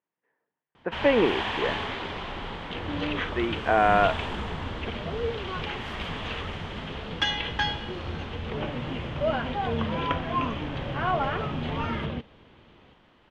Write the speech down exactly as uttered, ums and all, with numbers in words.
The thing is, yeah, the, uh...